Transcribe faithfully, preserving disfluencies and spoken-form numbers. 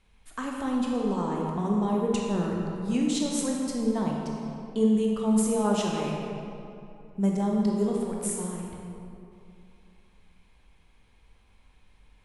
I find you alive on my return, you shall sleep tonight in the conciergerie. Madame de Villefort sighed.